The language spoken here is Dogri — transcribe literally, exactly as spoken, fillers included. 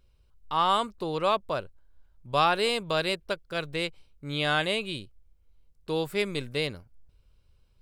आमतौरा पर बाह्रें ब'रें तक्कर दे ञ्याणें गी तोह्‌फे मिलदे न।